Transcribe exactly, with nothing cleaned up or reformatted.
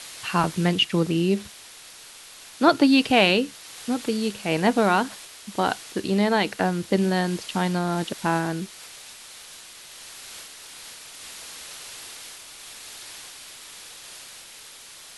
have menstrual leave. Not the U K, not the U K, never us, but you know, like um, Finland, China, Japan.